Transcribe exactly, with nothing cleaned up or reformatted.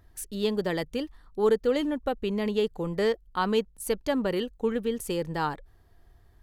இயங்குதளத்தில் ஒரு தொழில்நுட்ப பின்னணியைக் கொண்டு அமித் செப்டம்பரில் குழுவில் சேர்ந்தார்.